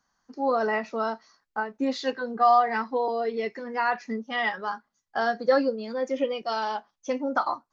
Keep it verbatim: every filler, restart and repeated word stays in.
部来说，呃，地势更高，然后也更加纯天然吧。呃，比较有名的就是那个天空岛，